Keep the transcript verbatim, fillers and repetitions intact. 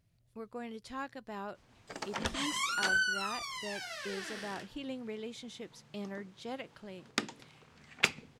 we're going to talk about a piece of that that is about healing relationships energetically.